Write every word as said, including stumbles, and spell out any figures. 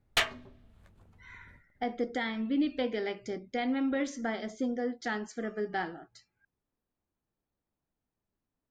At the time, Winnipeg elected ten members by a single transferable ballot.